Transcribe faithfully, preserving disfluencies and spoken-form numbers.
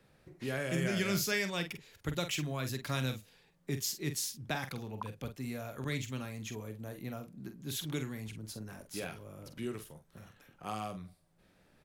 Yeah, yeah, yeah. You know yeah. what I'm saying? Like production wise, it kind of it's it's back a little bit, but the uh, arrangement I enjoyed, and I, you know, th- there's some good arrangements in that. So, yeah, uh, it's beautiful. Uh, um,